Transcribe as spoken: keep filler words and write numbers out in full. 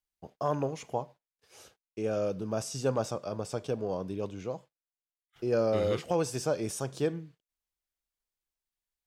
en un an, je crois. Et euh, de ma sixième à, à ma cinquième, ou un délire du genre. Et euh, mm-hmm. je crois, ouais, c'était ça. Et cinquième,